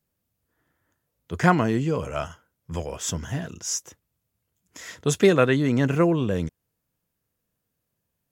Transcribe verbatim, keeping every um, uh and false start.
Då kan man ju göra vad som helst. Då spelar det ju ingen roll längre